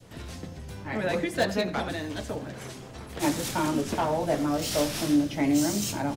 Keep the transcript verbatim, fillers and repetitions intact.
Right, we're like, who's that team coming in? That's always. I just found a towel that Molly stole from the training room. I don't